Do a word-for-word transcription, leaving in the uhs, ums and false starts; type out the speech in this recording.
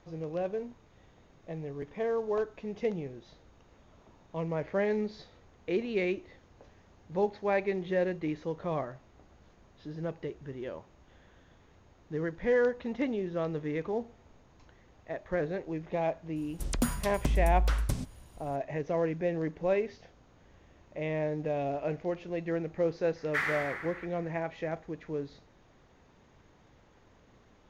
two thousand eleven, and the repair work continues on my friend's eighty-eight Volkswagen Jetta diesel car. This is an update video. The repair continues on the vehicle. At present, we've got the half shaft uh, has already been replaced, and uh, unfortunately during the process of uh, working on the half shaft, which was